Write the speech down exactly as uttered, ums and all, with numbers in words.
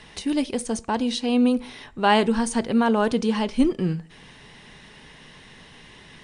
Natürlich ist das Bodyshaming, weil du hast halt immer Leute, die halt hinten